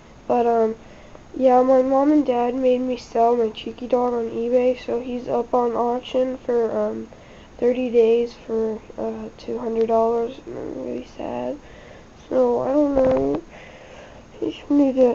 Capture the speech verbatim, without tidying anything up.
But, um, yeah, my mom and dad made me sell my Cheeky dog on eBay, so he's up on auction for, um, thirty days for, uh, two hundred dollars, and I'm really sad. So, I don't know, I just need to